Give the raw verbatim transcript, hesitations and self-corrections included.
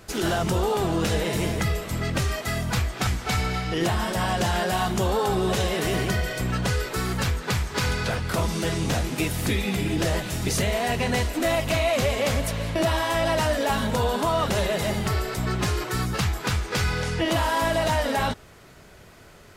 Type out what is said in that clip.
L'amore, la la la l'amore. Da kommen dann Gefühle, wie sehr nicht mehr geht. La la la l'amore, la la la la.